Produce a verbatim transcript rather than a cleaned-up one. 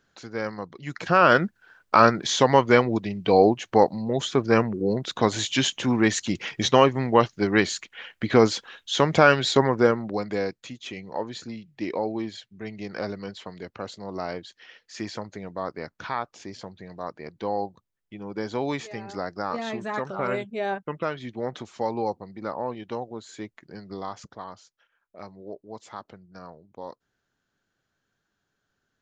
to them. You can, and some of them would indulge, but most of them won't because it's just too risky. It's not even worth the risk because sometimes some of them, when they're teaching, obviously they always bring in elements from their personal lives, say something about their cat, say something about their dog. You know, there's always things Yeah. like that. Yeah, So sometimes, exactly. Yeah. sometimes you'd want to follow up and be like, "Oh, your dog was sick in the last class. Um, what what's happened now?" But